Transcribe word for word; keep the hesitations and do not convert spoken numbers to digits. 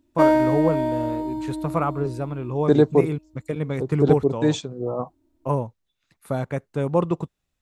اللي هو ال- مش السفر عبر الزمن، اللي هو تليبورت. بيتنقل من مكان لمكان، التليبورت. اه التليبورتيشن ده. اه فكانت برضو كنت